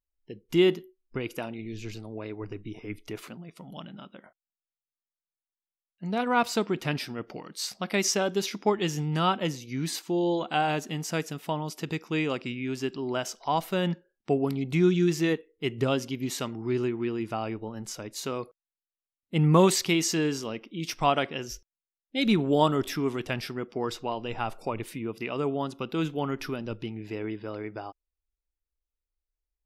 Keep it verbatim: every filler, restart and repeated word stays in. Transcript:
that did break down your users in a way where they behave differently from one another. And that wraps up retention reports. Like I said, this report is not as useful as insights and funnels typically, like you use it less often, but when you do use it, it does give you some really, really valuable insights. So in most cases, like each product has maybe one or two of retention reports while they have quite a few of the other ones, but those one or two end up being very, very valuable.